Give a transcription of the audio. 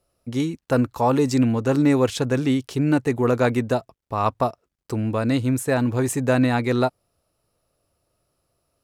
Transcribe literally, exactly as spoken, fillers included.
ಗಿ ತನ್ ಕಾಲೇಜಿನ್ ಮೊದಲ್ನೇ ವರ್ಷದಲ್ಲಿ ಖಿನ್ನತೆಗೊಳಗಾಗಿದ್ದ, ಪಾಪ ತುಂಬಾನೇ ಹಿಂಸೆ ಅನ್ಭವ್ಸಿದ್ದಾನೆ ಆಗೆಲ್ಲ.